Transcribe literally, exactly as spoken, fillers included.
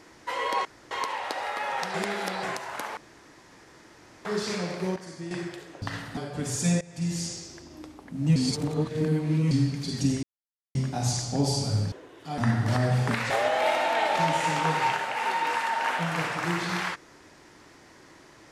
Of God today, I present this new music today as husband and wife. Congratulations.